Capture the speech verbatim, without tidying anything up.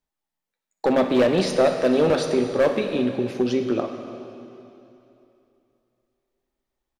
Com a pianista tenia un estil propi i inconfusible.